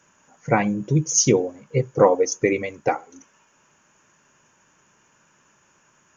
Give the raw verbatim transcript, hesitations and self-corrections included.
fra intuizione e prove sperimentali.